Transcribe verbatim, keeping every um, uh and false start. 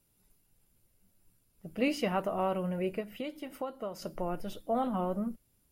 De plysje hat de ôfrûne wike fjirtjin fuotbalsupporters oanholden